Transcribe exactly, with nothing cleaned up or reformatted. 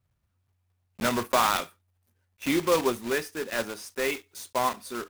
Number five, Cuba was listed as a state sponsor